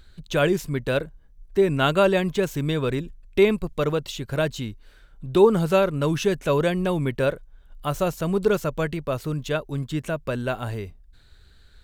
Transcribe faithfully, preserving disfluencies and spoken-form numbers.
चाळीस मीटर ते नागालँडच्या सीमेवरील टेम्प पर्वतशिखराची दोन हजार नऊशे चौऱ्याण्णऊ मीटर असा समुद्रसपाटीपासूनच्या उंचीचा पल्ला आहे.